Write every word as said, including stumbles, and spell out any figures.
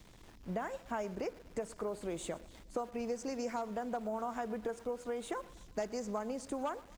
dihybrid test cross ratio. So previously we have done the monohybrid test cross ratio, that is one is to one,